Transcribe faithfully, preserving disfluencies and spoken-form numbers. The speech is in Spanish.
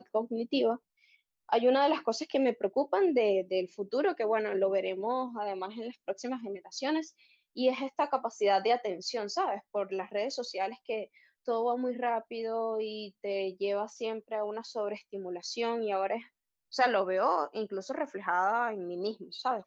cognitiva. Hay una de las cosas que me preocupan de, del futuro, que bueno, lo veremos además en las próximas generaciones, y es esta capacidad de atención, ¿sabes? Por las redes sociales, que todo va muy rápido y te lleva siempre a una sobreestimulación, y ahora es, o sea, lo veo incluso reflejada en mí mismo, ¿sabes?